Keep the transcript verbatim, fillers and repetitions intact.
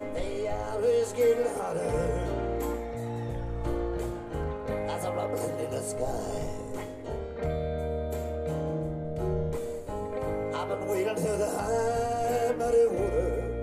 The air is getting hotter as I'm rumbling in the sky. I've been waiting till the high muddy water